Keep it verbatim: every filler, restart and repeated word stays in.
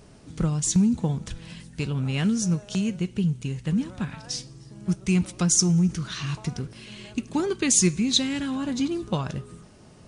próximo encontro, pelo menos no que depender da minha parte. O tempo passou muito rápido e quando percebi já era hora de ir embora.